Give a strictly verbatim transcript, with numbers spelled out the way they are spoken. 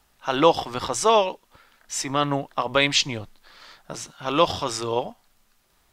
הלוך וחזור, סימנו ארבעים שניות. אז הלוך חזור